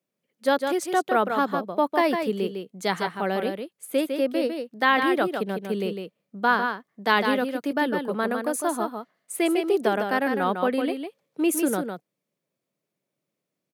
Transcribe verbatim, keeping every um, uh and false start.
ଯଥେଷ୍ଟ ପ୍ରଭାବ ପକାଇଥିଲେ, ଯାହା ଫଳରେ ସେ କେବେ ଦାଢ଼ି ରଖିନଥିଲେ ବା ଦାଢ଼ି ରଖିଥିବା ଲୋକମାନଙ୍କ ସହ ସେମିତି ଦରକାର ନ ପଡ଼ିଲେ ମିଶୁନଥିଲେ।